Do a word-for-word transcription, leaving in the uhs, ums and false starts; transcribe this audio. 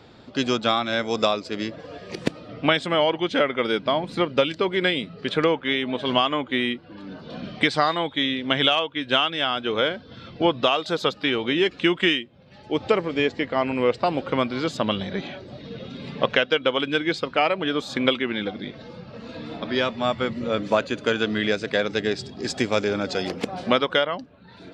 की जो जान है वो दाल से भी। मैं इसमें और कुछ ऐड कर देता हूँ, सिर्फ दलितों की नहीं, पिछड़ों की, मुसलमानों की, किसानों की, महिलाओं की जान यहाँ जो है वो दाल से सस्ती हो गई है, क्योंकि उत्तर प्रदेश की कानून व्यवस्था मुख्यमंत्री से संभल नहीं रही है। और कहते हैं डबल इंजन की सरकार है, मुझे तो सिंगल की भी नहीं लग रही है। अभी आप वहाँ पे बातचीत कर जब मीडिया से कह रहे थे कि इस्तीफा दे देना चाहिए, मैं तो कह रहा हूँ